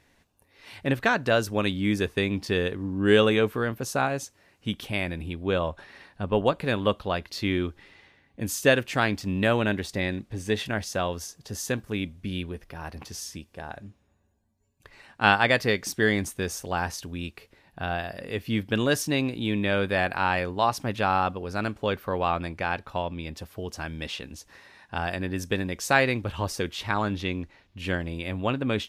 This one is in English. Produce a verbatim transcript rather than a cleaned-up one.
And if God does want to use a thing to really overemphasize, he can and he will. Uh, but what can it look like to, instead of trying to know and understand, position ourselves to simply be with God and to seek God? Uh, I got to experience this last week. Uh, if you've been listening, you know that I lost my job, was unemployed for a while, and then God called me into full-time missions. Uh, and it has been an exciting but also challenging journey. And one of the most